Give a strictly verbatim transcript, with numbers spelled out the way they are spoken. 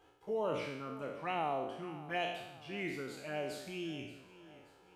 portion of the crowd who met Jesus as he